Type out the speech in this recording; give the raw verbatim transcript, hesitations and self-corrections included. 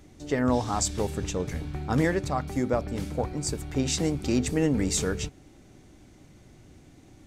General Hospital for Children. I'm here to talk to you about the importance of patient engagement in research